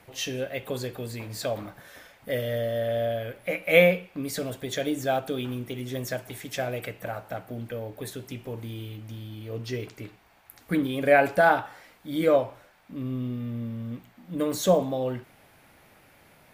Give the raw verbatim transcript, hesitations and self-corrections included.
e cose così, insomma. Eh, e, e mi sono specializzato in intelligenza artificiale che tratta appunto questo tipo di, di oggetti. Quindi in realtà io mh, non so molto